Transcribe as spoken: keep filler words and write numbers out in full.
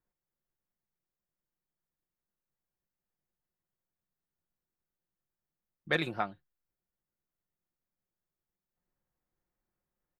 Bellingham.